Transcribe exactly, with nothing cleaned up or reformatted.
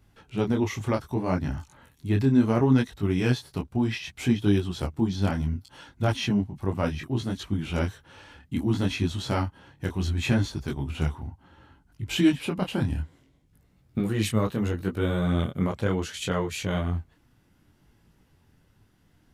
żadnego szufladkowania. Jedyny warunek, który jest, to pójść, przyjść do Jezusa, pójść za Nim, dać się Mu poprowadzić, uznać swój grzech i uznać Jezusa jako zwycięzcę tego grzechu i przyjąć przebaczenie. Mówiliśmy o tym, że gdyby Mateusz chciał się